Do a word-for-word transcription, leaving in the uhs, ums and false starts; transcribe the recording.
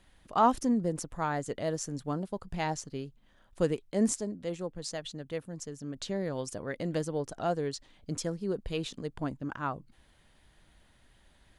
I've often been surprised at Edison's wonderful capacity for the instant visual perception of differences in materials that were invisible to others until he would patiently point them out.